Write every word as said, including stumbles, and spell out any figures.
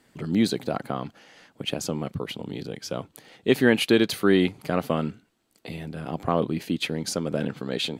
music dot com, which has some of my personal music. So if you're interested, it's free, kind of fun, and uh, I'll probably be featuring some of that information